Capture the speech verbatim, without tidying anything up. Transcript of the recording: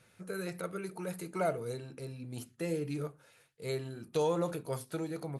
de esta película es que, claro, el, el misterio, el, todo lo que construye como